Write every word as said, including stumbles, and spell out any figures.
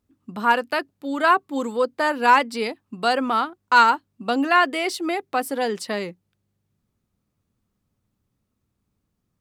भारतक पूरा पूर्वोत्तर राज्य बर्मा आ बांग्लादेश मे पसरल छै।